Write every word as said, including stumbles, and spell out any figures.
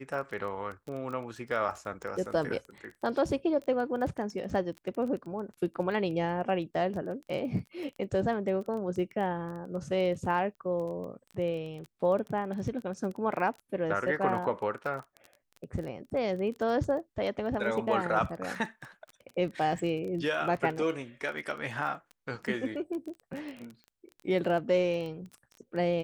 pero es como una música bastante, Yo bastante, también. bastante. Tanto así que yo tengo algunas canciones, o sea, yo tipo fui como, fui como la niña rarita del salón, ¿eh? Entonces también tengo como música, no sé, Sarco, de Porta, no sé si lo conocen, son como rap, pero es Claro que conozco a rap Porta, excelente, sí, todo eso, todavía tengo esa Dragon Ball música Rap. descargada. Epa, sí, es Ya, bacano. perdonen, Kame Kameha. Ok, sí. Y el rap de, de